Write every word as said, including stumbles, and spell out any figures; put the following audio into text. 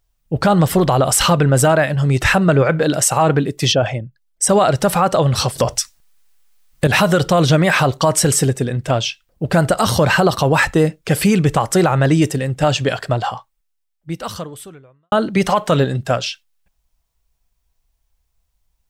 وكان مفروض على أصحاب المزارع إنهم يتحملوا عبء الأسعار بالاتجاهين سواء ارتفعت أو انخفضت. الحظر طال جميع حلقات سلسلة الإنتاج، وكان تأخر حلقة واحدة كفيل بتعطيل عملية الإنتاج بأكملها. بيتأخر وصول العمال بيتعطل الإنتاج.